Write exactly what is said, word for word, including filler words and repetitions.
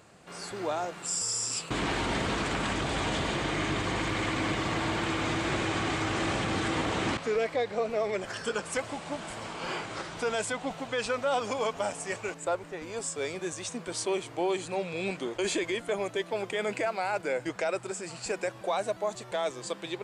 Suaves. Tu não é cagão não, moleque. Tu nasceu com o cu... Tu nasceu com o cu beijando a lua, parceiro. Sabe o que é isso? Ainda existem pessoas boas no mundo. Eu cheguei e perguntei como quem não quer nada. E o cara trouxe a gente até quase a porta de casa. Eu só pedi pra